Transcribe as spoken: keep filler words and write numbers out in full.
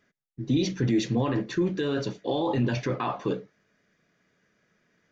These produce more than two-thirds of all industrial output.